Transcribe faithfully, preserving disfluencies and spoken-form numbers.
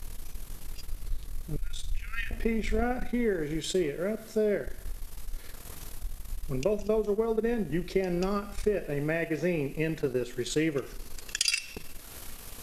And this giant piece right here, as you see it right there. When both of those are welded in, you cannot fit a magazine into this receiver.